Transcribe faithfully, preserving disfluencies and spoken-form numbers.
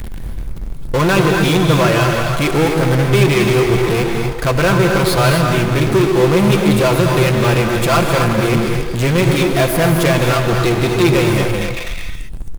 ਉਹਨਾਂ ਯਕੀਨ ਦਿਵਾਇਆ ਕਿ ਉਹ ਕਮਿਊਨਿਟੀ ਰੇਡੀਓ ਉੱਤੇ ਖਬਰਾਂ ਦੇ ਪ੍ਰਸਾਰਣ ਦੀ ਬਿਲਕੁਲ ਉਵੇਂ ਹੀ ਇਜਾਜ਼ਤ ਦੇਣ ਬਾਰੇ ਵਿਚਾਰ ਕਰਨਗੇ ਜਿਵੇਂ ਕਿ ਐਫ ਐਮ ਚੈਨਲਾਂ ਉੱਤੇ ਦਿੱਤੀ ਗਈ ਹੈ।